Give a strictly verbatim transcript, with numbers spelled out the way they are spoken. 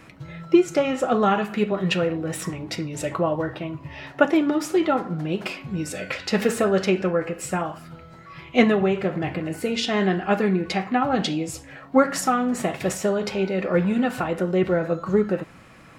These days, a lot of people enjoy listening to music while working, but they mostly don't make music to facilitate the work itself. In the wake of mechanization and other new technologies, work songs that facilitated or unified the labor of a group of